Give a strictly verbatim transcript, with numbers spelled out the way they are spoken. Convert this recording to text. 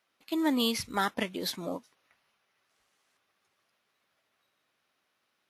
Second one is MapReduce mode.